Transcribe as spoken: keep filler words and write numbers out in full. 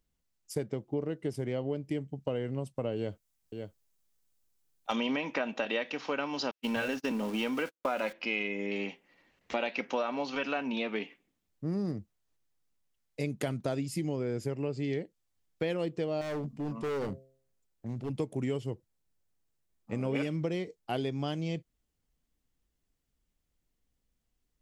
se te ocurre que sería buen tiempo para irnos para allá? allá? A mí me encantaría que fuéramos a finales de noviembre para que, para que podamos ver la nieve. Mm. Encantadísimo de decirlo así, ¿eh? Pero ahí te va un punto, un punto curioso. En noviembre, Alemania y